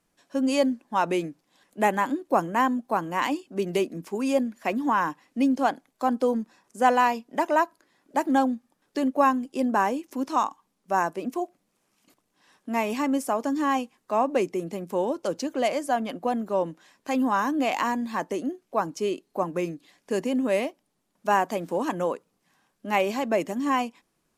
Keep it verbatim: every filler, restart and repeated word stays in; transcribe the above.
Hưng Yên, Hòa Bình, Đà Nẵng, Quảng Nam, Quảng Ngãi, Bình Định, Phú Yên, Khánh Hòa, Ninh Thuận, Kon Tum, Gia Lai, Đắk Lắk, Đắk Nông, Tuyên Quang, Yên Bái, Phú Thọ và Vĩnh Phúc. Ngày hai mươi sáu tháng hai, có bảy tỉnh, thành phố tổ chức lễ giao nhận quân gồm Thanh Hóa, Nghệ An, Hà Tĩnh, Quảng Trị, Quảng Bình, Thừa Thiên Huế và thành phố Hà Nội. Ngày hai mươi bảy tháng hai,